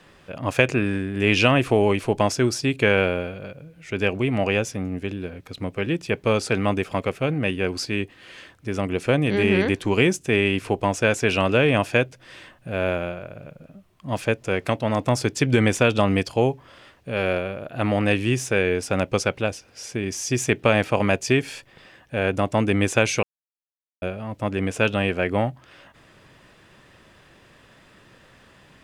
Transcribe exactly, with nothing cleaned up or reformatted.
En fait, les gens, il faut, il faut penser aussi que, je veux dire, oui, Montréal, c'est une ville cosmopolite. Il n'y a pas seulement des francophones, mais il y a aussi des anglophones et mm-hmm. des, des touristes. Et il faut penser à ces gens-là. Et en fait, euh, en fait, quand on entend ce type de message dans le métro, euh, à mon avis, c'est, ça n'a pas sa place. C'est, si ce n'est pas informatif, euh, d'entendre des messages sur... Euh, entendre des messages dans les wagons...